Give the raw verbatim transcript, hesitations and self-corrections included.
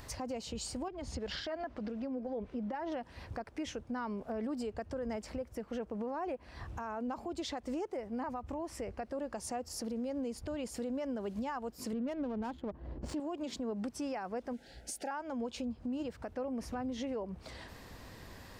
исходящие сегодня совершенно под другим углом. И даже, как пишут нам люди, которые на этих лекциях уже побывали, находишь ответы на вопросы, которые касаются современной истории, современного дня, вот современного нашего сегодняшнего бытия в этом странном очень мире, в котором мы с вами живем.